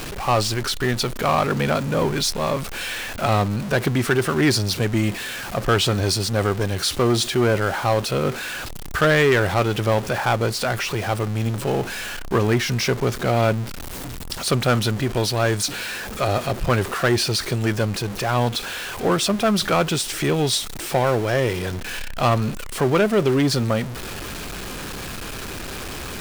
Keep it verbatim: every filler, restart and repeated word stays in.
positive experience of God or may not know his love. Um, that could be for different reasons. Maybe a person has, has never been exposed to it, or how to pray, or how to develop the habits to actually have a meaningful relationship with God. Sometimes in people's lives, uh, a point of crisis can lead them to doubt, or sometimes God just feels far away. And um, for whatever the reason might